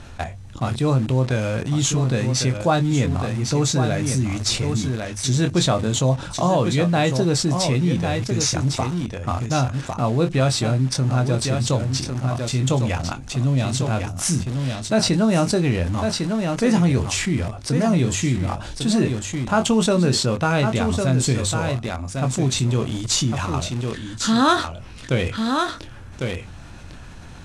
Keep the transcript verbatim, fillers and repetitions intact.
啊，就有很多的医书的一些观念啊，也都是来自于前乙，只是不晓得说哦，原来这个是前乙的这个想法啊。那啊，我也比较喜欢称他叫钱仲景啊，钱仲阳啊，钱仲阳是他的字。那钱仲阳这个人哦，非常有趣啊，怎么样有趣啊？就是他出生的时候，大概两三岁的时候，他父亲就遗弃他了，父亲就遗弃他了。对啊，对。